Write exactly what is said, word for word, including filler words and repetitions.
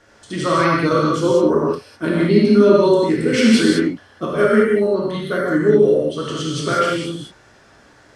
design code and so forth. And you need to know both the efficiency of every form of defect removal, such as inspections,